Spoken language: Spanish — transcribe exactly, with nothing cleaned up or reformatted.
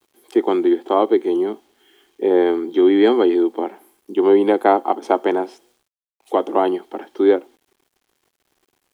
que cuando yo estaba pequeño, eh, yo vivía en Valledupar. Yo me vine acá hace apenas cuatro años para estudiar.